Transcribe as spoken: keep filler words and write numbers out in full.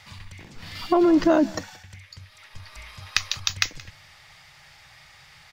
Oh my god.